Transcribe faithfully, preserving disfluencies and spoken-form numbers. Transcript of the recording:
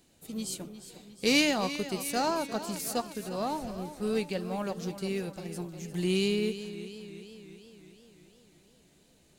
Finition. Et à côté de ça, quand ils sortent dehors, on peut également leur jeter euh, par exemple du blé,